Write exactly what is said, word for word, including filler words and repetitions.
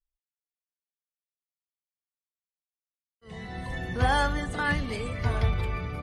Love is my neighbor.